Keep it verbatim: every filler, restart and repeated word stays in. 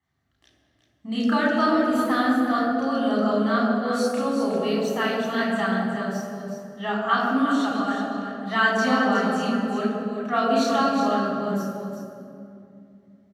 निकटतम स्थान तन्तो लगाउन कोस्ट्रोको वेबसाइटमा जानुहोस् र आफ्नो सहर, राज्य वा जिप कोड प्रविष्ट गर्नुहोस्।